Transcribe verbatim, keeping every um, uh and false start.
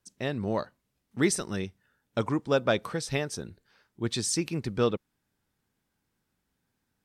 and more. Recently, a group led by Chris Hansen, which is seeking to build a